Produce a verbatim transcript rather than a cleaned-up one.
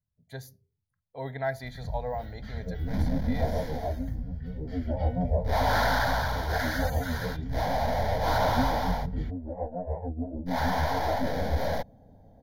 just organizations all around making a difference in games.